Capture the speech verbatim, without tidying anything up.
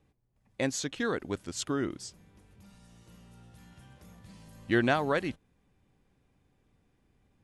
and secure it with the screws. You're now ready